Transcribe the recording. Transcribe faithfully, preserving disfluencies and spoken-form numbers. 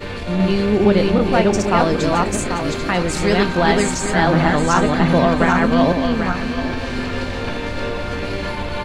knew what it looked like to college. I was really blessed. I had a lot of people around me.